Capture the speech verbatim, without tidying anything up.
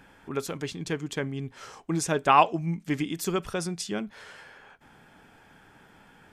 oder zu irgendwelchen Interviewterminen und ist halt da, um W W E zu repräsentieren.